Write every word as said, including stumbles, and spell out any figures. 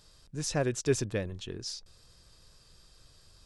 This had its disadvantages.